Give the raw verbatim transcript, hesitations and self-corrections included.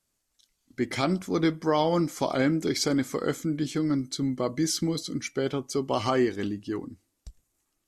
Bekannt wurde Brown vor allem durch seine Veröffentlichungen zum Babismus und später zur Bahai-Religion.